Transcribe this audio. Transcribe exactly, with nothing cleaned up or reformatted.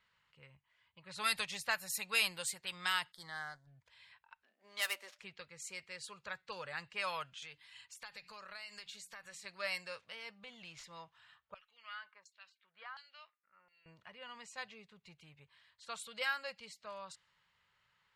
che in questo momento ci state seguendo, siete in macchina, mi avete scritto che siete sul trattore, anche oggi state correndo e ci state seguendo, è bellissimo. Qualcuno anche sta studiando, mm, arrivano messaggi di tutti i tipi, sto studiando e ti sto...